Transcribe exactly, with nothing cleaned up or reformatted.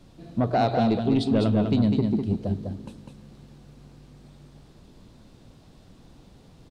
maka akan ditulis dalam hatinya titik hitam.